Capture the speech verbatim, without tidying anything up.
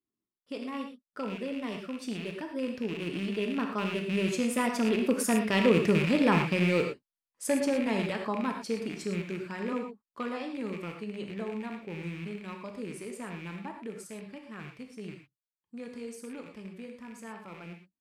Hiện nay, cổng game này không chỉ được các game thủ để ý đến mà còn được nhiều chuyên gia trong lĩnh vực săn cá đổi thưởng hết lòng khen ngợi. Sân chơi này đã có mặt trên thị trường từ khá lâu, có lẽ nhờ vào kinh nghiệm lâu năm của mình nên nó có thể dễ dàng nắm bắt được xem khách hàng thích gì. Nhờ thế số lượng thành viên tham gia vào bán